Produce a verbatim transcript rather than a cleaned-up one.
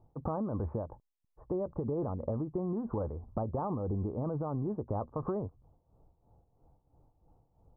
Prime membership. Stay up to date on everything newsworthy by downloading the Amazon Music app for free.